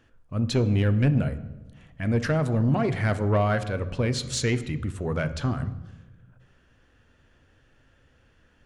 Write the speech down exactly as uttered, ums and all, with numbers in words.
until near midnight, and the traveler might have arrived at a place of safety before that time.